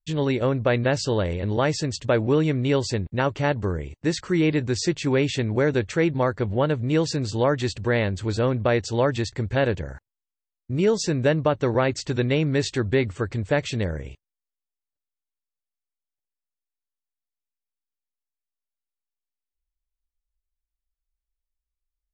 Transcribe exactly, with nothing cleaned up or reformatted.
originally owned by Nestlé and licensed by William Nielsen, now Cadbury. This created the situation where the trademark of one of Nielsen's largest brands was owned by its largest competitor. Nielsen then bought the rights to the name Mister Big for confectionery.